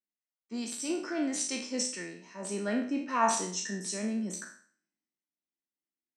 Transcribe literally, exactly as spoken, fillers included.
The synchronistic history has a lengthy passage concerning his